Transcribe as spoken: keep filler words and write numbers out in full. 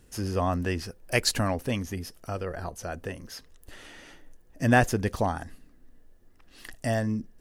is on these external things, these other outside things. And that's a decline. And